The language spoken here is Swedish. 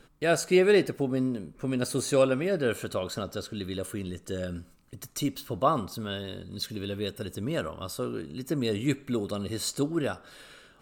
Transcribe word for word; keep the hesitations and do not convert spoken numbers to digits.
Jag skrev lite på, min, på mina sociala medier för ett tag sedan att jag skulle vilja få in lite, lite tips på band som jag skulle vilja veta lite mer om. Alltså lite mer djuplodande historia